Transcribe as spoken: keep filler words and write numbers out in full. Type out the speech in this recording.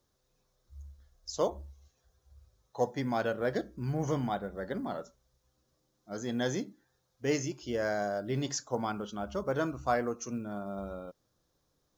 ሶ ኮፒም አደረግን ሙቭም አደረግን ማለት ነው ስለዚህ እነዚህ ቤዚክ የሊነክስ ኮማንዶች ናቸው በደንብ ፋይሎቹን